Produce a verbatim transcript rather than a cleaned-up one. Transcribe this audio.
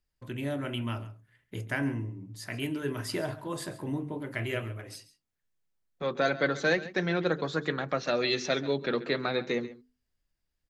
oportunidad a lo animado. Están saliendo demasiadas cosas con muy poca calidad, me parece. Total, pero ¿sabes que también otra cosa que me ha pasado y es algo creo que más de